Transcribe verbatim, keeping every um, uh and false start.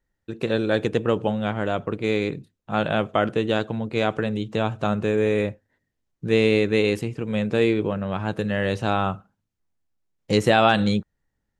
el que, el que te propongas, ¿verdad? Porque a- aparte ya como que aprendiste bastante de, de, de ese instrumento y bueno, vas a tener esa, ese abanico